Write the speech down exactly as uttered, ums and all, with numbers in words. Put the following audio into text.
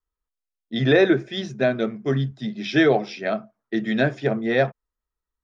Il est le fils d'un homme politique géorgien et d'une infirmière.